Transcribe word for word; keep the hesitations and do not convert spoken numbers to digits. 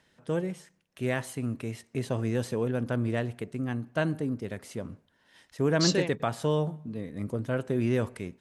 factores que hacen que esos videos se vuelvan tan virales, que tengan tanta interacción. Seguramente sí. te pasó de encontrarte videos que